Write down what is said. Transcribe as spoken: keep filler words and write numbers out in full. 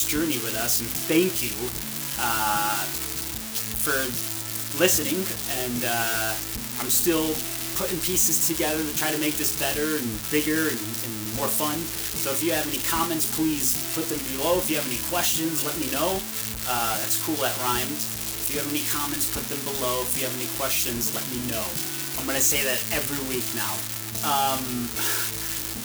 journey with us, and thank you uh, for listening. And uh, I'm still putting pieces together to try to make this better and bigger and, and more fun. So if you have any comments, please put them below. If you have any questions, let me know. Uh, that's cool, that rhymed. If you have any comments, put them below. If you have any questions, let me know. I'm going to say that every week now. Um,